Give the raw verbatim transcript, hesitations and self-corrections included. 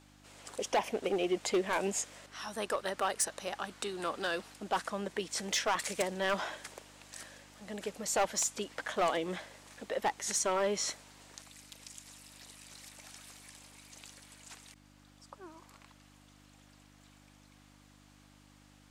which definitely needed two hands. How they got their bikes up here, I do not know. I'm back on the beaten track again now. I'm going to give myself a steep climb, a bit of exercise. Squirrel.